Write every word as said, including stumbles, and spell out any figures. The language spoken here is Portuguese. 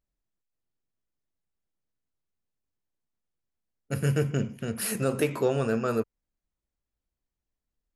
Não tem como, né, mano?